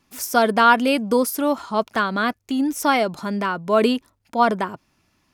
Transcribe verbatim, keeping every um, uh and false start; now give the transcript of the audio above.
सरदारले दोस्रो हप्तामा तिन सयभन्दा बढी पर्दा